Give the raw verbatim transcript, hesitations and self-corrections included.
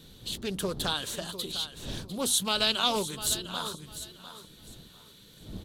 Ich bin total fertig. Muss mal ein Auge zumachen.